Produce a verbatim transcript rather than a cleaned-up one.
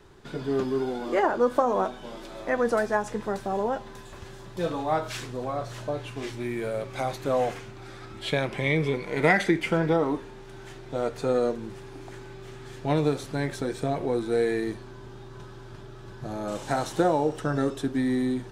Can do a little. Uh, yeah, a little follow up. Everyone's always asking for a follow up. Yeah, the last the last clutch was the uh, pastel champagnes, and it actually turned out that um, one of the snakes I thought was a uh, pastel turned out to be